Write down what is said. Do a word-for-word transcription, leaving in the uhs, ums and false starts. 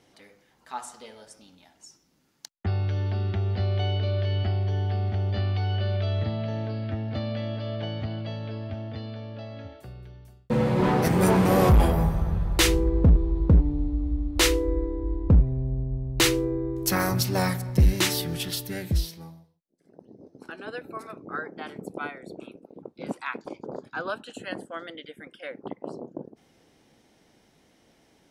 Casa de los Niños. Times like this, you just take it slow. Another form of art that inspires me is acting. I love to transform into different characters.